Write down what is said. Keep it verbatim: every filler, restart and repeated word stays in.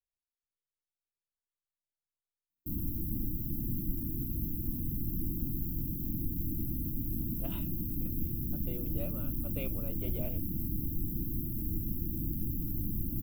Phá tiêu dễ mà, phá tiêu mùa này chơi dễ.